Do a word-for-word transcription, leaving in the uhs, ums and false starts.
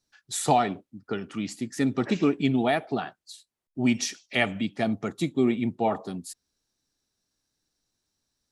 soil characteristics, in particular in wetlands, which have become particularly important